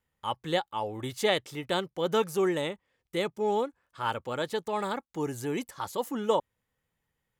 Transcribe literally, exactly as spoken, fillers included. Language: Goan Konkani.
आपल्या आवडीच्या ऍथलिटान पदक जोडलें तें पळोवन हार्पराच्या तोंडार पर्जळीत हांसो फुल्लो.